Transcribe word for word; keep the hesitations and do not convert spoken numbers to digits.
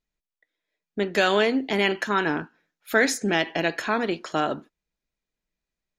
McGowan and Ancona first met at a comedy club.